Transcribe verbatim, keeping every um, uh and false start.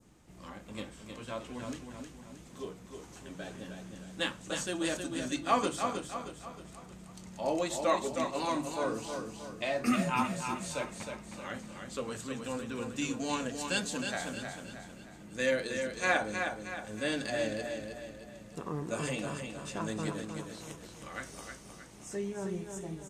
All right, again, again push out towards me. Good, good. And back then. Now, let's say we have to do the other side. Always start with the arm first, add the opposite second. All right, so if we're going to do a D one extension pattern, there is the pattern, and then add the hand, and then get it, get it. All right, all right, all right. So you're on the extension.